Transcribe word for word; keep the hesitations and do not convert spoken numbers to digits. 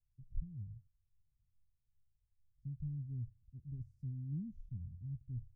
it can. Sometimes the, the solution after